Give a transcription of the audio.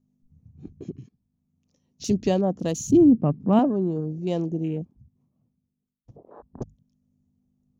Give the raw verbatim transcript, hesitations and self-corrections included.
Чемпионат России по плаванию в Венгрии.